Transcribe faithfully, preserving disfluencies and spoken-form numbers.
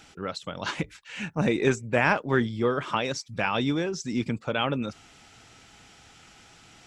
the rest of my life. Like, is that where your highest value is that you can put out in the